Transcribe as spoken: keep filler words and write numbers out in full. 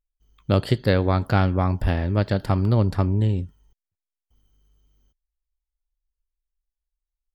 เราคิดแต่วางการวางแผนว่าจะทำโน่นทำนี่